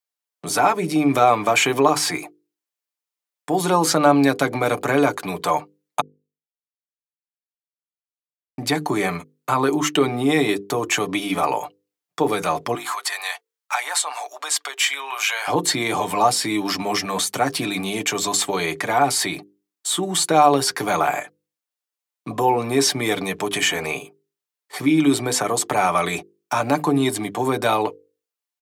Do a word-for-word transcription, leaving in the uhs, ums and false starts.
Závidím vám vaše vlasy. Pozrel sa na mňa takmer preľaknuto. Ďakujem, ale už to nie je to, čo bývalo, povedal polichotene a ja som ho ubezpečil, že hoci jeho vlasy už možno stratili niečo zo svojej krásy, sú stále skvelé. Bol nesmierne potešený. Chvíľu sme sa rozprávali a nakoniec mi povedal: